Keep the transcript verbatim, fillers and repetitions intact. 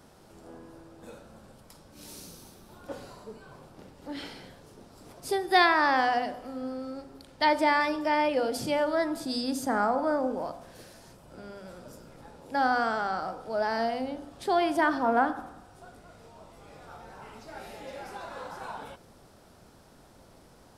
现在，嗯，大家应该有些问题想要问我，嗯，那我来说一下好了。